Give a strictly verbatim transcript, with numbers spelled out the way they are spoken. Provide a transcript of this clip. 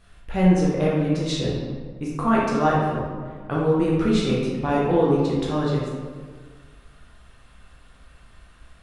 Pens of every edition is quite delightful and will be appreciated by all Egyptologists.